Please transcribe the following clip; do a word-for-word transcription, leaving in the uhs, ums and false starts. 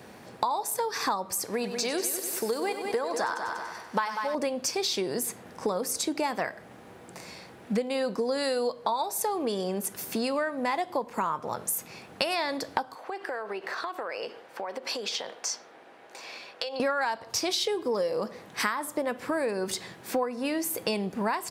Also helps reduce fluid buildup by holding tissues close together. The new glue also means fewer medical problems and a quicker recovery for the patient. In Europe, tissue glue has been approved for use in breast